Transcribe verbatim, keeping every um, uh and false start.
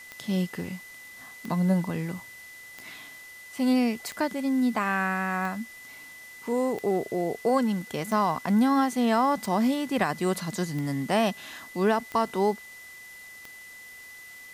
케이크를 먹는 걸로. 생일 축하드립니다. 구오오오님께서 안녕하세요. 저 헤이디 라디오 자주 듣는데 우리 아빠도